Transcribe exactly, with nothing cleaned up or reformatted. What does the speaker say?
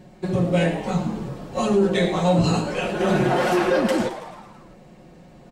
पर बैठता हूँ और उल्टे पाँव भाग करता हूँ।